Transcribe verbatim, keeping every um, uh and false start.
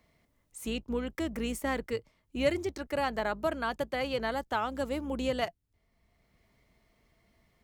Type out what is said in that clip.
Seat முழுக்க கிரீஸா இருக்கு, எரிஞ்சிட்டு இருக்குற அந்த ரப்பர் நாத்தத்த என்னால தாங்கவே முடியல.